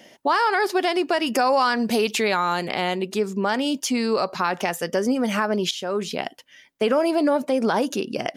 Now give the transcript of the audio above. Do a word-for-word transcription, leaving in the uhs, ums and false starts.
Why on earth would anybody go on Patreon and give money to a podcast that doesn't even have any shows yet? They don't even know if they like it yet.